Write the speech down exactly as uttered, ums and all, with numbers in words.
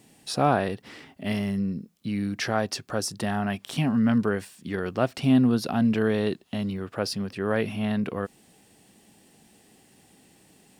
side and you try to press it down. I can't remember if your left hand was under it and you were pressing with your right hand, or